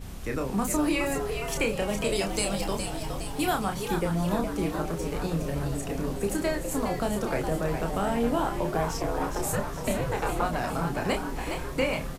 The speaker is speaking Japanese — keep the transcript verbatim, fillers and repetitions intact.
けど、まあ、そういう来ていただける予定の人にはまあ引き出物っていう形でいいみたいなんですけど、別でそのお金とかいただいた場合はお返しを渡すっていうのがまだなんかね。で